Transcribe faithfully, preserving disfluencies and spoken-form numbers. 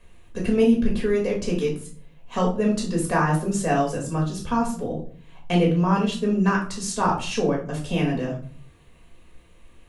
The committee procured their tickets, helped them to disguise themselves as much as possible, and admonished them not to stop short of Canada.